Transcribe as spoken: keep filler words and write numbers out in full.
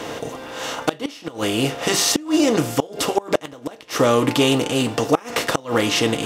Additionally, Hisuian Voltorb and Electrode gain a black coloration